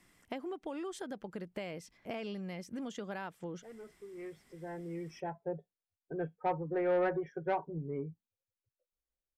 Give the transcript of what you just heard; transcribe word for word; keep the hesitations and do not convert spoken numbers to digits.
Έχουμε πολλούς ανταποκριτές Έλληνες δημοσιογράφους. They must be used to their new shepherd and have probably already forgotten me.